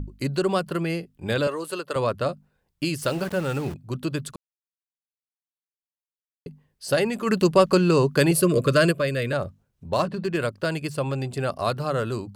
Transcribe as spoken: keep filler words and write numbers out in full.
ఇద్దరు మాత్రమే నెల రోజుల తర్వాత ఈ సంఘటనను గుర్తు తెచ్చుకు సైనికుడి తుపాకుల్లో కనీసం ఒకదాని పైనైనా బాధితుడి రక్తానికి సంబంధించిన ఆధారాలు.